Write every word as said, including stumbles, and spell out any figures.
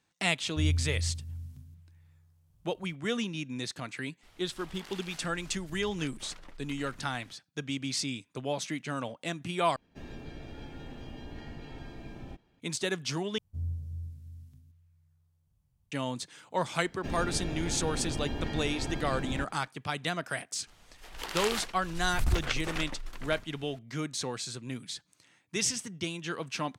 actually exist. What we really need in this country is for people to be turning to real news. The New York Times, the B B C, the Wall Street Journal, N P R. Instead of drooling Jones or hyper-partisan news sources like The Blaze, The Guardian, or Occupy Democrats. Those are not legitimate, reputable, good sources of news. This is the danger of Trump